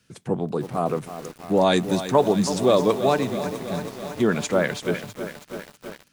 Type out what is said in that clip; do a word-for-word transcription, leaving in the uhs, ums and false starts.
It's probably part of why there's problems as well. But why do you think that here in Australia especially?